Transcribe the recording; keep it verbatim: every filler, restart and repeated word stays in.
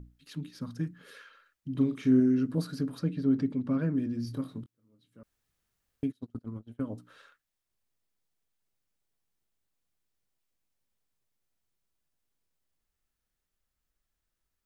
fiction qui sortait. Donc euh, je pense que c'est pour ça qu'ils ont été comparés, mais les histoires sont totalement différentes. Les sont totalement différentes.